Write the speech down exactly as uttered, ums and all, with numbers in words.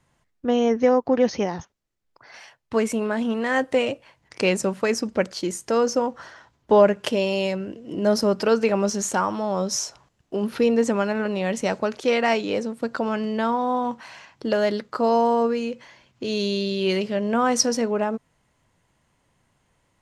Me dio curiosidad. Pues imagínate que eso fue súper chistoso porque nosotros, digamos, estábamos un fin de semana en la universidad cualquiera y eso fue como, no, lo del COVID y dijeron, no, eso seguramente